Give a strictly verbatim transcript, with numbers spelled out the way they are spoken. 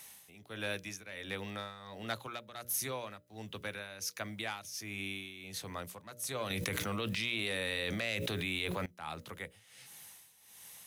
in quella di Israele, una, una collaborazione appunto per scambiarsi insomma informazioni, tecnologie, metodi e quant'altro che